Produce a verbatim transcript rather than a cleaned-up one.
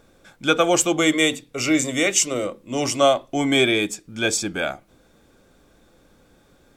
Для того, чтобы иметь жизнь вечную, нужно умереть для себя.